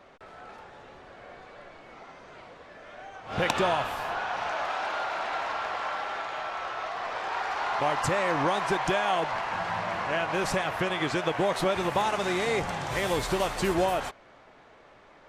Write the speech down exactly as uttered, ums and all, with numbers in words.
Picked off. Marte runs it down. And this half inning is in the books. Right to the bottom of the eighth. Halos still up two one.